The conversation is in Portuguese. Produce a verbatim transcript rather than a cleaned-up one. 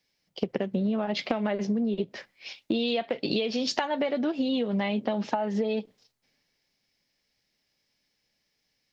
que para mim eu acho que é o mais bonito. E a, e a gente está na beira do rio, né? Então fazer